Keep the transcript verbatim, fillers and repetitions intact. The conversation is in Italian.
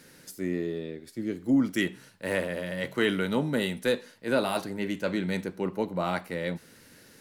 questi, questi virgulti è quello e non mente, e dall'altro inevitabilmente Paul Pogba, che è